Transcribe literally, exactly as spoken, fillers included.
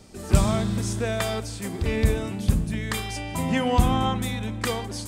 The darkness that you introduce, you want me to go